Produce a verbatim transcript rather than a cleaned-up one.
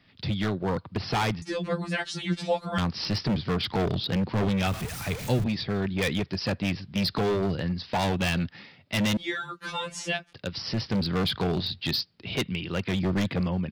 to your work besides Dilbert was actually your talk around systems versus goals. And growing up, I always heard you, you have to set these these goals and follow them. And then your concept of systems versus goals just hit me like a eureka moment.